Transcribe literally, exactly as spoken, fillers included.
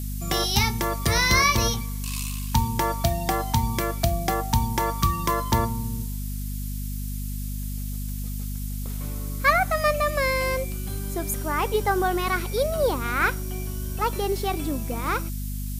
Halo teman-teman, subscribe di tombol merah ini ya. Like dan share juga